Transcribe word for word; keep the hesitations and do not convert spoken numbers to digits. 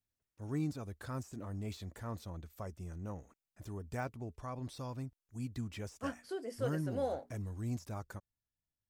Marines are the constant our nation counts on to fight the unknown. And through adaptable problem solving, we do just that. あ、そうです、そうです。Learn more at marines dot com.